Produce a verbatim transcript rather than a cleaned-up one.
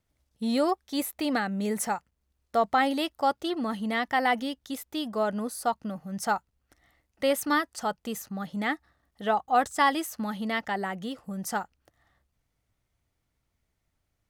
यो किस्तीमा मिल्छ, तपाईँले कति महिनाका लागि किस्ती गर्नु सक्नुहुन्छ, त्यसमा छत्तिस महिना र अठचालिस महिनाका लागि हुन्छ।